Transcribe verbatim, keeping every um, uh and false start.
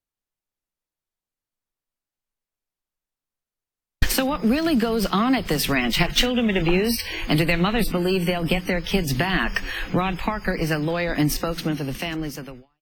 So what really goes on at this ranch? Have children been abused? And do their mothers believe they'll get their kids back? Rod Parker is a lawyer and spokesman for the families of the